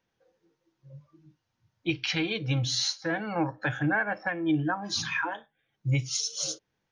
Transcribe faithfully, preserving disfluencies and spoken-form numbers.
Ikka-yi-d imsestanen ur ṭṭifen ara tanila iṣeḥḥan deg tsetest.